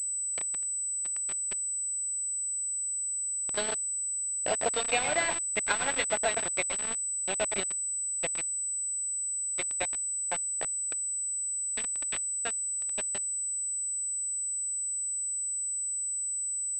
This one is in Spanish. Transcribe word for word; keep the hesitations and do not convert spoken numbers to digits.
Como que ahora, ahora me pasa como que mucho pienso